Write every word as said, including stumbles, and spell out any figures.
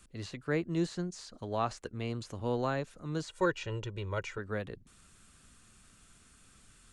It is a great nuisance, a loss that maims the whole life, a misfortune to be much regretted.